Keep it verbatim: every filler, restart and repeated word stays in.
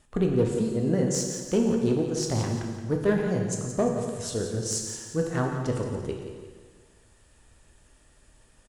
Putting their feet in this, they were able to stand with their heads above the surface without difficulty.